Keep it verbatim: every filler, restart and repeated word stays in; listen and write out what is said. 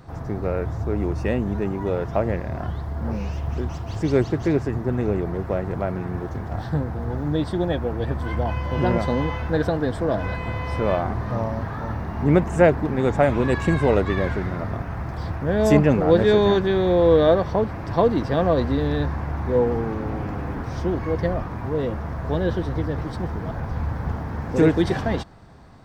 这个说有嫌疑的一个朝鲜人啊。嗯，这个跟这个事情跟那个有没有关系？外面的那个警察，我没去过那边，我也不知道。我刚从那个商店出来的，是吧？哦、嗯，你们在那个朝鲜国内听说了这件事情了吗？没有，金正男我就就来了好好几天了，已经有十五多天了。我也国内的事情现在不清楚了，就是回去看一下。